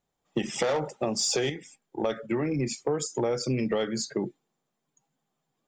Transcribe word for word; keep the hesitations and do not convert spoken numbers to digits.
He felt unsafe, like during his first lesson in driving school.